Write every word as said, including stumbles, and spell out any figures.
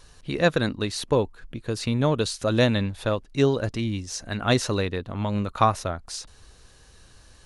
He evidently spoke because he noticed Olenin felt ill at ease and isolated among the Cossacks.